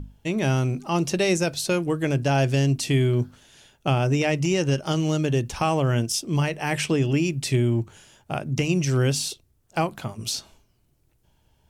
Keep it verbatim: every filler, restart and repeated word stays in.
On, on today's episode, we're going to dive into uh, the idea that unlimited tolerance might actually lead to uh, dangerous outcomes.